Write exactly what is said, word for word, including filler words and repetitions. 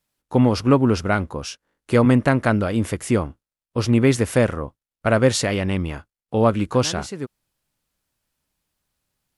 como os glóbulos brancos, que aumentan cando hai infección, os niveis de ferro, para ver se hai anemia, ou a glicosa.